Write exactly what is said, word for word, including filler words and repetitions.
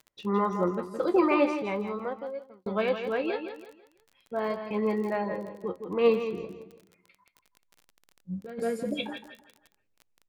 مش منظم، بس قولي ماشي يعني هو المركز ده كان صغير شوية فكان ال ماشي. بس